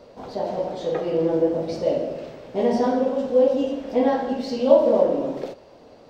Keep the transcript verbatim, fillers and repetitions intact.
σε αυτό που σερβίρουν, αν δεν τα πιστεύει. Ένας άνθρωπος που έχει ένα υψηλό πρόβλημα